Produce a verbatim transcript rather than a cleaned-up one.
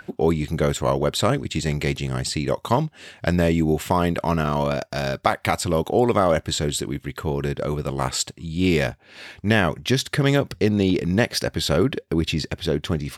or you can go to our website, which is engaging I C dot com, and there you will find on our uh, back catalogue all of our episodes that we've recorded over the last year. Now, just coming up in the next episode, which is episode twenty-four,